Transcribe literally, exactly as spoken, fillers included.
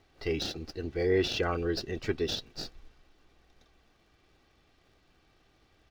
adaptations in various genres and traditions.